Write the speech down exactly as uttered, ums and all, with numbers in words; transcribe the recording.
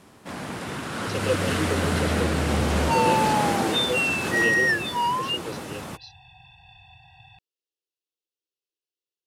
Se preparan con muchas cosas, o simples piezas.